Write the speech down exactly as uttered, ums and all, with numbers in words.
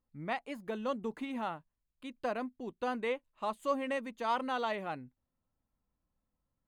ਮੈਂ ਇਸ ਗੱਲੋਂ ਦੁਖੀ ਹਾਂ ਕਿ ਧਰਮ ਭੂਤਾਂ ਦੇ ਹਾਸੋਹੀਣੇ ਵਿਚਾਰ ਨਾਲ ਆਏ ਹਨ।